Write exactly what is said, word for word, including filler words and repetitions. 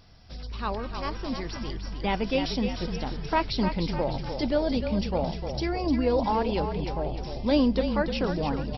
power passenger seat, navigation system, traction control, stability control, steering wheel audio controls, lane departure warning,